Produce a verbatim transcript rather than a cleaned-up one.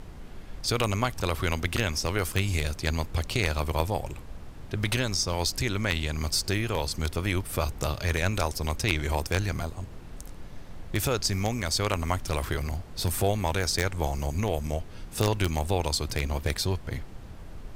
Sådana maktrelationer begränsar vår frihet genom att parkera våra val. Det begränsar oss till och med genom att styra oss mot vad vi uppfattar är det enda alternativ vi har att välja mellan. Vi föds i många sådana maktrelationer som formar de sedvanor, normer, fördomar, vardagsrutiner och växer upp i.